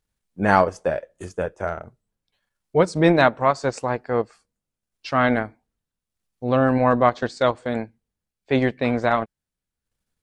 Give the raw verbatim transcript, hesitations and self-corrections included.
now it's that it's that time. What's been that process like of trying to learn more about yourself and figure things out?